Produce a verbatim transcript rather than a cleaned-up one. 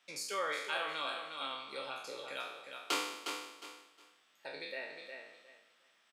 story. I don't know it. Um, you'll have to look it up. Look it up. Have a good day. Have a good day.